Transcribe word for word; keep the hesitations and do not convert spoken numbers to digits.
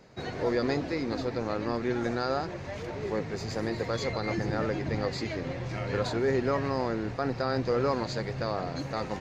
Obviamente, y nosotros al no abrirle nada, pues precisamente para eso, para no generarle que tenga oxígeno. Pero a su vez el horno, el pan estaba dentro del horno, o sea que estaba, estaba